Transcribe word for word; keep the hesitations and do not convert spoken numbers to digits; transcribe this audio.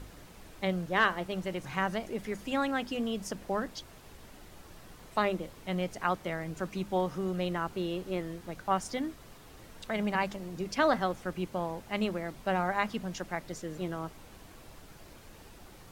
And yeah, I think that if having, if you're feeling like you need support, find it, and it's out there. And for people who may not be in like Austin, right? I mean, I can do telehealth for people anywhere, but our acupuncture practices, you know,